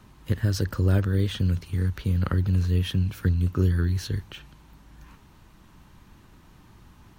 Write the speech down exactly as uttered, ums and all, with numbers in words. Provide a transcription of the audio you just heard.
It has a collaboration with the European Organisation for Nuclear Research.